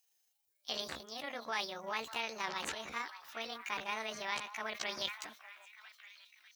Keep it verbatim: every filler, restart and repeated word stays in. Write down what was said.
El ingeniero uruguayo Walter Lavalleja fue el encargado de llevar a cabo el proyecto.